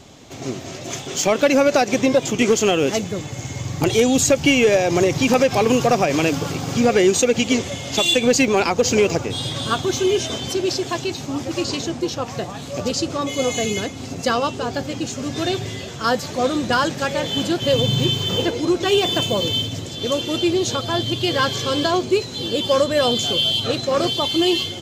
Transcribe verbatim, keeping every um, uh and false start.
সরকারিভাবে তো আজকের দিনটা ছুটি ঘোষণা রয়েছে। একদম। মানে এই উৎসব কি মানে কিভাবে পালন করা হয়, মানে কিভাবে এই উৎসবে কি কি সবথেকে বেশি আকর্ষণীয় থাকে? আকর্ষণীয় সবচেয়ে বেশি থাকে শুরু থেকে শেষ অবধি সবটাই, বেশি কম কোনোটাই নয়। যাওয়া পাতা থেকে শুরু করে আজ করম ডাল কাটার পুজোতে অবধি এটা পুরোটাই একটা পরব, এবং প্রতিদিন সকাল থেকে রাত সন্ধ্যা অবধি এই পরবের অংশ। এই পরব কখনোই